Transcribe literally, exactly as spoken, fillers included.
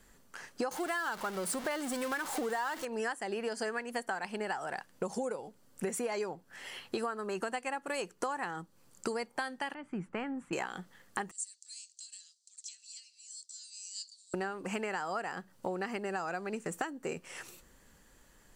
Yo juraba, cuando supe el diseño humano, juraba que me iba a salir yo soy manifestadora generadora. Lo juro, decía yo. Y cuando me di cuenta que era proyectora, tuve tanta resistencia ante ser proyectora porque había vivido toda mi vida como una generadora o una generadora manifestante.